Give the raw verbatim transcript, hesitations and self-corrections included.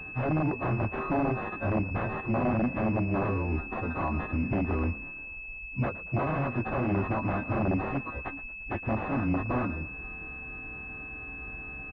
We are the truth a destiny eating world, said Thompson eagerly. But what I have to tell you is not my only secret. It concerns Vernon.